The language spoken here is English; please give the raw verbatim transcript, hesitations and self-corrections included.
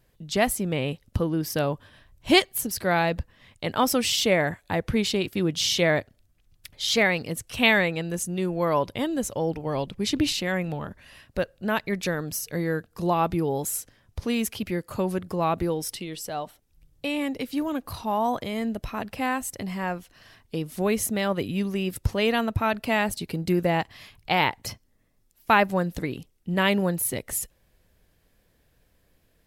Jessimae Peluso. Hit subscribe and also share. I appreciate if you would share it. Sharing is caring in this new world and this old world. We should be sharing more, but not your germs or your globules. Please keep your COVID globules to yourself. And if you want to call in the podcast and have a voicemail that you leave played on the podcast, you can do that at five one three, nine one six,